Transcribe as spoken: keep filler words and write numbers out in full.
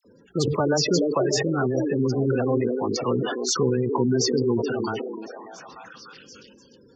Los palacios parecen haber tenido un grado de control sobre el comercio de ultramar.